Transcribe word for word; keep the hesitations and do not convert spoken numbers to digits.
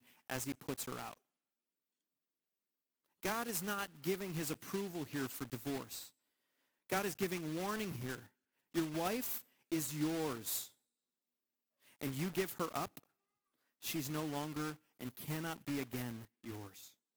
as he puts her out. God is not giving his approval here for divorce. God is giving warning here. Your wife is yours. And you give her up, she's no longer and cannot be again yours.